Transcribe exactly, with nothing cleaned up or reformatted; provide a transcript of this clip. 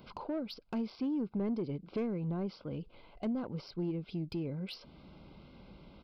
Of course, I see you've mended it very nicely, and that was sweet of you, dears.